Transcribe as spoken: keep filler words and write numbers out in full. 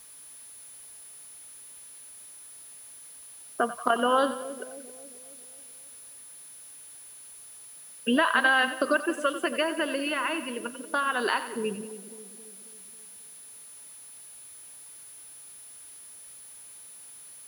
طب خلاص. لا انا افتكرت الصلصه الجاهزه اللي هي عادي اللي بنحطها على الاكل دي.